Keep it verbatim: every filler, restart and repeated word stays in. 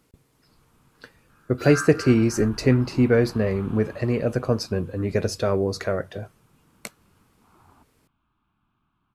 Replace the T's in Tim Tebow's name with any other consonant and you get a Star Wars character.